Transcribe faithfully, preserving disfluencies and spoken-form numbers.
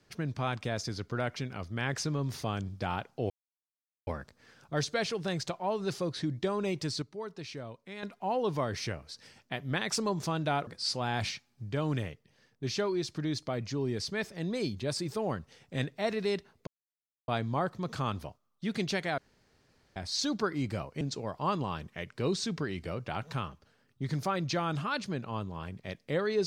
Podcast is a production of Maximum Fun dot org. Our special thanks to all of the folks who donate to support the show and all of our shows at Maximum Fun dot org slash donate. The show is produced by Julia Smith and me, Jesse Thorne, and edited by Mark McConville. You can check out Super Ego in or online at go super ego dot com. You can find John Hodgman online at areas